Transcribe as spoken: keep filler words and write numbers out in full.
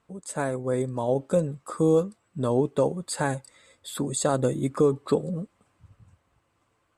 斗菜为毛茛科耧斗菜属下的一个种。